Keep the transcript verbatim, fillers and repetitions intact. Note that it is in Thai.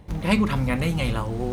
มึงจะให้กูทำงานได้ไงเรา